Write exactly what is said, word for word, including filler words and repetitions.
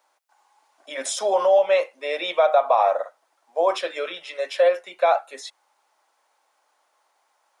Il suo nome deriva da Bar, voce di origine celtica che si